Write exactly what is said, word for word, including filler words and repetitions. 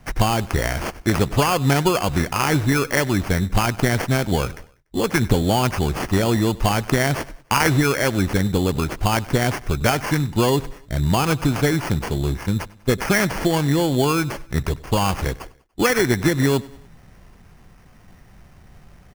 Podcast is a proud member of the I Hear Everything Podcast Network. Looking to launch or scale your podcast? I Hear Everything delivers podcast production, growth, and monetization solutions that transform your words into profit. Ready to give your